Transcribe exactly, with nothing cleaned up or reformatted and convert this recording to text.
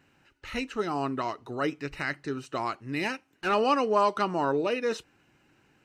patreon dot great detectives dot net. And I want to welcome our latest